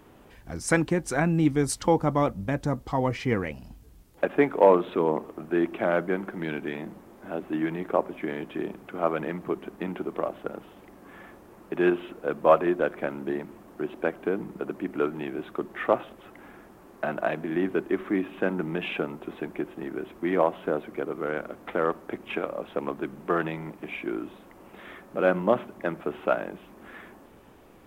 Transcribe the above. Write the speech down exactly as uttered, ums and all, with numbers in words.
As Saint Kitts and Nevis talk about better power sharing. I think also the Caribbean community has the unique opportunity to have an input into the process. It is a body that can be respected, that the people of Nevis could trust, and I believe that if we send a mission to Saint Kitts and Nevis, we ourselves will get a very a clearer picture of some of the burning issues. But I must emphasize